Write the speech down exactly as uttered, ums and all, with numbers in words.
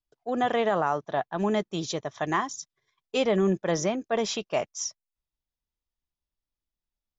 una rere l'altra amb una tija de fenàs, eren un present per a xiquets.